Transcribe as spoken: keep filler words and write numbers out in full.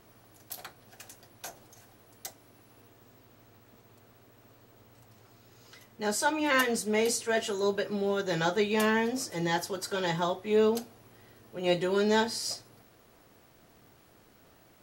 Now some yarns may stretch a little bit more than other yarns, and that's what's going to help you when you're doing this.